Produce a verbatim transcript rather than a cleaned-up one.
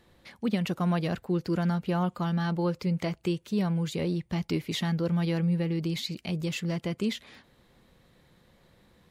Ugyancsak a Magyar Kultúra Napja alkalmából tüntették ki a muzsjai Petőfi Sándor Magyar Művelődési Egyesületet is,